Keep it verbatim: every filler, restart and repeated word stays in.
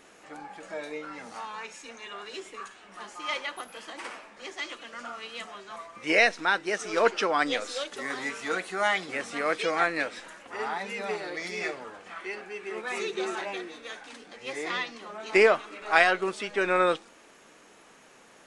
Con mucho cariño. Ay, sí, me lo dice. Hacía ya cuántos años, diez años que no nos veíamos, ¿no? Diez, más, dieciocho años. dieciocho años. dieciocho años. Ay, Dios mío. Él vive aquí. Sí, yo sé que vive aquí diez años. Tío, ¿hay algún sitio en donde nos